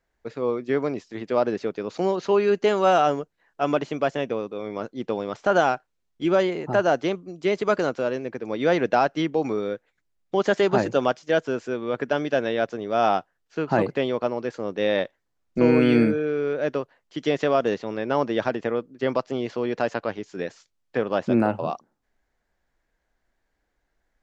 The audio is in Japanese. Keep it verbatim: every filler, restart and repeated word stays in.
そう、十分にする必要はあるでしょうけど、その、そういう点はあのあんまり心配しないと思います、いいと思います。ただ、いわゆる、ただ原、原子爆弾とはあれんだけども、いわゆるダーティーボム、放射性物質をまき散らす爆弾みたいなやつには、即転用可能ですので、そういう、えっと、危険性はあるでしょうね。なので、やはりテロ原発にそういう対策は必須です。テロ対策とかは。